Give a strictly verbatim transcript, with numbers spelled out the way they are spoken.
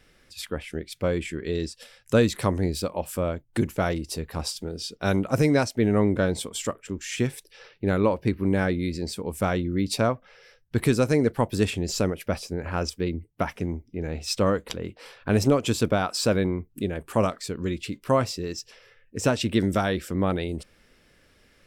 discretionary exposure is those companies that offer good value to customers. And I think that's been an ongoing sort of structural shift. You know, a lot of people now using sort of value retail, because I think the proposition is so much better than it has been back in, you know, historically. And it's not just about selling, you know, products at really cheap prices. It's actually giving value for money.